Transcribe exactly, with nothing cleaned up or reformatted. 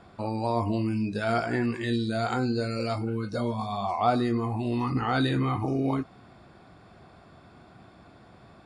الله من داء إلا أنزل له دواء علمه من علمه